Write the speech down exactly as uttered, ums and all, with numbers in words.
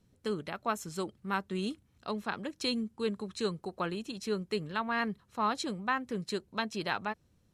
tử đã qua sử dụng ma túy. Ông Phạm Đức Trinh, quyền Cục trưởng Cục Quản lý Thị trường tỉnh Long An, Phó trưởng Ban Thường trực Ban Chỉ đạo Ban